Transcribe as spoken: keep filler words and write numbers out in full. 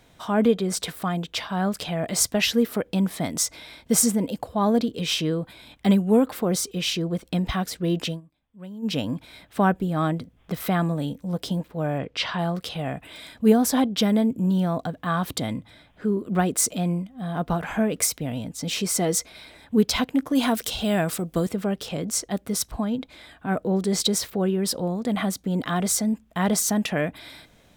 hard it is to find childcare, especially for infants. This is an equality issue and a workforce issue with impacts ranging, ranging far beyond the family looking for childcare. We also had Jenna Neal of Afton, who writes in uh, about her experience. And she says, we technically have care for both of our kids at this point. Our oldest is four years old and has been at a, cent- at a center